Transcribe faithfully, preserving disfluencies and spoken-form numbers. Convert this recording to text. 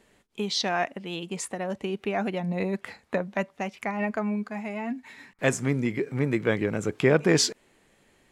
És a régi sztereotípia, hogy a nők többet pletykálnak a munkahelyen? Ez mindig, mindig megjön ez a kérdés.